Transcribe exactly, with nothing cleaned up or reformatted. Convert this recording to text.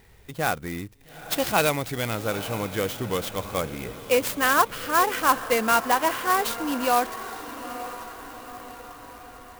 کردید؟ چه خدماتی به نظر شما جاش تو باشگاه خالیه؟ اسنپ هر هفته مبلغ هشت میلیارد